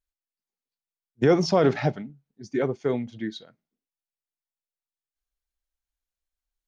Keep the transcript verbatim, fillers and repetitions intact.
The Other Side of Heaven is the other film to do so.